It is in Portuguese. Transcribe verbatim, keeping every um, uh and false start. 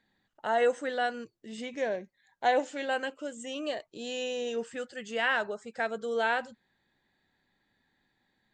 Aí eu fui lá, n- gigante. Aí eu fui lá na cozinha e o filtro de água ficava do lado